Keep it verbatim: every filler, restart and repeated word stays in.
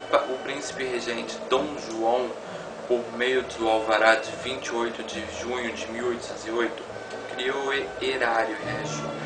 O príncipe regente Dom João, por meio do alvará de vinte e oito de junho de mil oitocentos e oito, criou o erário régio,